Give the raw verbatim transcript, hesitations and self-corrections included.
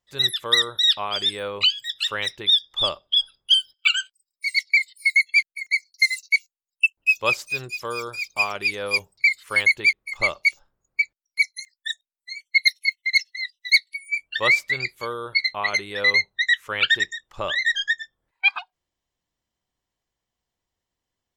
Fur Audio Frantic Pup. Bustin' Fur Audio Frantic Pup. Bustin' Fur Audio Frantic Pup.